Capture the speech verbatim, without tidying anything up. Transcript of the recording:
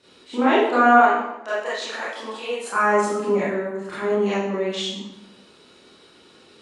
She might have gone on, but that she caught Kincaid's eyes looking at her with kindly admiration.